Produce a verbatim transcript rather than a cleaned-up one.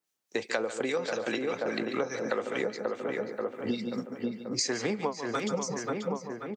escalofríos, escalofríos, películas de escalofríos, escalofríos, escalofríos. Y es el mismo, es el mismo, es el mismo.